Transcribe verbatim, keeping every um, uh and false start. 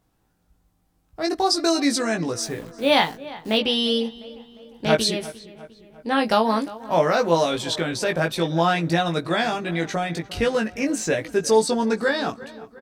I mean, the possibilities are endless here. Yeah, maybe... Maybe you... if... No, go on. Alright, well, I was just going to say, perhaps you're lying down on the ground and you're trying to kill an insect that's also on the ground.